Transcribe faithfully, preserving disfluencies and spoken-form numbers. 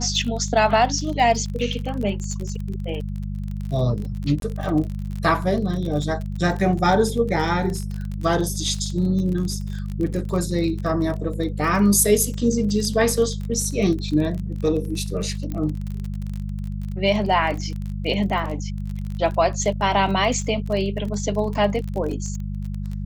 te mostrar vários lugares por aqui também, se você quiser. Olha, muito, tá vendo aí, ó, já, já tem vários lugares, vários destinos, muita coisa aí para me aproveitar. Não sei se quinze dias vai ser o suficiente, né? Pelo visto, eu acho que não. Verdade, verdade. Já pode separar mais tempo aí para você voltar depois.